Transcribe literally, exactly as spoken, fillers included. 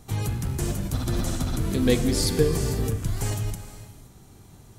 You make me spin.